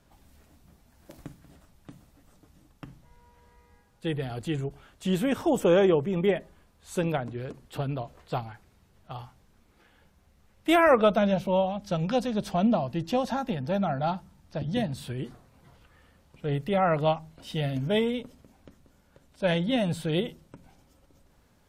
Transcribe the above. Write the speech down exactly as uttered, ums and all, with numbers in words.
这一点要记住。脊髓后水而有病变，深感觉传导障碍，啊。第二个，大家说整个这个传导的交叉点在哪儿呢？在咽髓。所以第二个显微在咽髓